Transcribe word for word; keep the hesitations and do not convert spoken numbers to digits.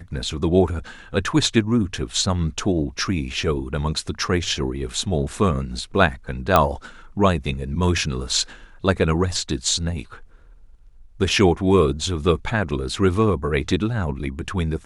blackness of the water, a twisted root of some tall tree showed amongst the tracery of small ferns, black and dull, writhing and motionless, like an arrested snake. The short words of the paddlers reverberated loudly between the